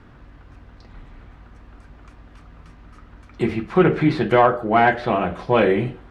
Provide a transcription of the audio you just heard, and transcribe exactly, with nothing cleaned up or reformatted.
If you put a piece of dark wax on a clay,